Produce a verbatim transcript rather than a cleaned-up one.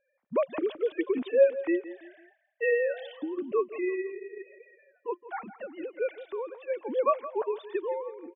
a questi concerti è assurdo che ottanta mila persone, cioè come va, conoscono